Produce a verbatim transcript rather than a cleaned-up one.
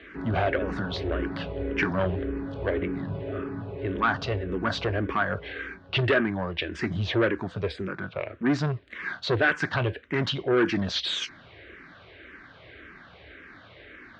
You had authors like Jerome writing in, uh, in Latin in the Western Empire, condemning Origen, saying he's heretical for this and that uh, reason. So that's a kind of anti-Origenist